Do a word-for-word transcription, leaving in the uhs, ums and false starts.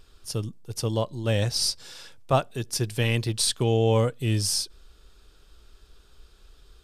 It's a it's a lot less, but its advantage score is